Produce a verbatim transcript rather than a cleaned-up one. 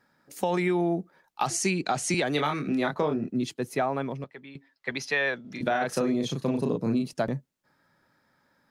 portfóliu asi, asi ja nemám nejako nič špeciálne, možno keby, keby ste vy chceli niečo k tomuto doplniť, tak...